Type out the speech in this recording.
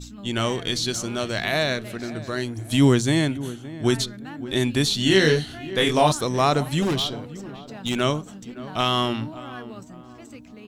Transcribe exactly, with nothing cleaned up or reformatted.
You know, it's just another ad for them to bring viewers in, which in this year, they lost a lot of viewership, you know? Um,